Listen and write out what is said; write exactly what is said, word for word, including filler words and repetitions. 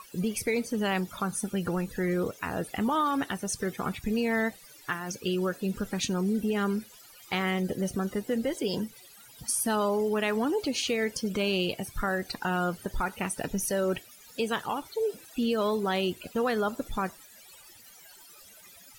the experiences that I'm constantly going through as a mom, as a spiritual entrepreneur, as a working professional medium, and this month has been busy. So what I wanted to share today as part of the podcast episode is I often feel like, though I love the pod,